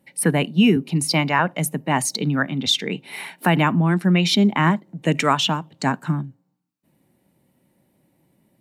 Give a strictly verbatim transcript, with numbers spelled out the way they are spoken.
so that you can stand out as the best in your industry. Find out more information at the draw shop dot com.